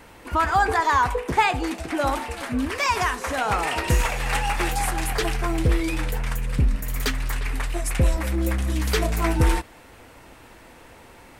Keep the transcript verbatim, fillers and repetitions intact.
Von unserer Peggy Plum Mega Show.